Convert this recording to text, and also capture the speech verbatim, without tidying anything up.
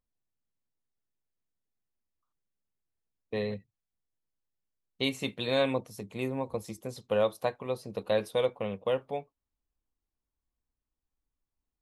Eh, ¿Qué disciplina del motociclismo consiste en superar obstáculos sin tocar el suelo con el cuerpo?